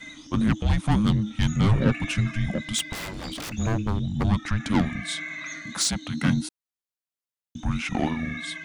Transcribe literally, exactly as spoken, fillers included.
Unhappily for him, he had no opportunity of displaying his abnormal military talents, except against British Isles.